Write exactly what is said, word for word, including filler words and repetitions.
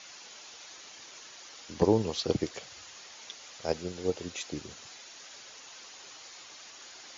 Брунус эпик один два три четыре